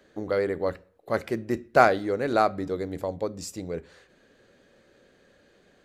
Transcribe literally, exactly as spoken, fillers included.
comunque avere qual- qualche dettaglio nell'abito che mi fa un po' distinguere.